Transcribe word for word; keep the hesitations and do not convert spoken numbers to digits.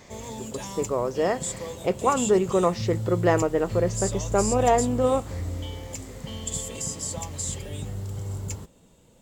su queste cose, e quando riconosce il problema della foresta che sta morendo